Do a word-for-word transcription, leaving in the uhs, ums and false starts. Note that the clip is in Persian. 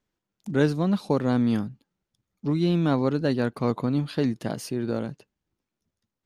رضوان خرمیان: روی این موارد اگر کار کنیم خیلی تأثیر دارد.